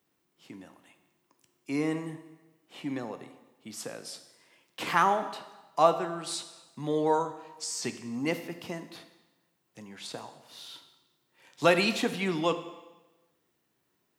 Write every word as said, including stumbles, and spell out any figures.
humility. In humility, he says, count others more significant than yourselves. Let each of you look